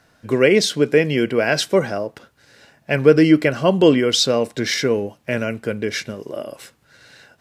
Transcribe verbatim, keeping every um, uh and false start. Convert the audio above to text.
grace within you to ask for help, and whether you can humble yourself to show an unconditional love.